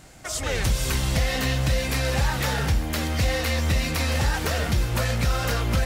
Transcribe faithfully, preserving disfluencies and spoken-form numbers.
Anything could happen.